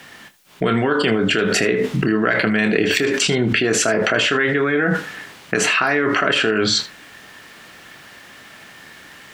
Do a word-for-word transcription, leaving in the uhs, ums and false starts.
When working with drip tape, we recommend a fifteen P S I pressure regulator, as higher pressures